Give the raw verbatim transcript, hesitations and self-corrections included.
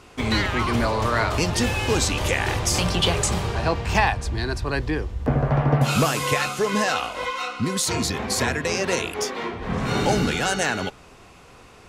We can mellow her out. Into Pussycats. Thank you, Jackson. I help cats, man. That's what I do. My Cat from Hell. New season Saturday at eight. Only on Animal.